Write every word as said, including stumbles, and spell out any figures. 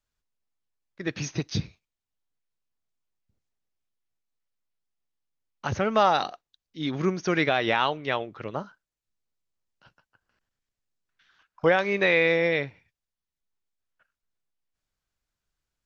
근데 비슷했지. 아, 설마 이 울음소리가 야옹야옹 그러나? 고양이네.